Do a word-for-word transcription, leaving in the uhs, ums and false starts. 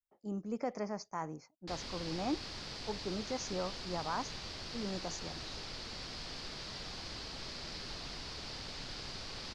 implica tres estadis: descobriment, optimització i abast i limitacions.